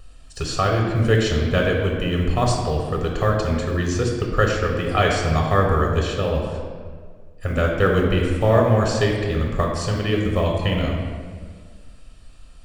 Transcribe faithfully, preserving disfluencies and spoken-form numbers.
decided conviction that it would be impossible for the tartan to resist the pressure of the ice in the harbor of the shelf, and that there would be far more safety in the proximity of the volcano.